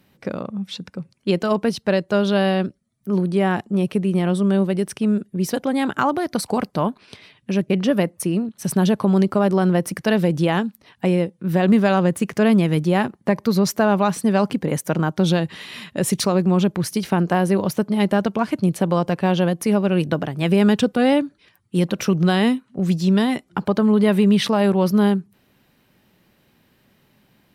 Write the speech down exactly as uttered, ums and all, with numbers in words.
všetko. Je to opäť preto, že ľudia niekedy nerozumejú vedeckým vysvetleniam, alebo je to skôr to, že keďže vedci sa snažia komunikovať len veci, ktoré vedia a je veľmi veľa vecí, ktoré nevedia, tak tu zostáva vlastne veľký priestor na to, že si človek môže pustiť fantáziu. Ostatne aj táto plachetnica bola taká, že vedci hovorili, dobre, nevieme, čo to je, je to čudné, uvidíme a potom ľudia vymýšľajú rôzne